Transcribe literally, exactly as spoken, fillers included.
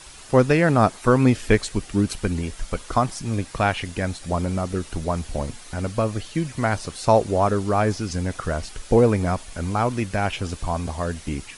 For they are not firmly fixed with roots beneath, but constantly clash against one another to one point, and above a huge mass of salt water rises in a crest, boiling up, and loudly dashes upon the hard beach.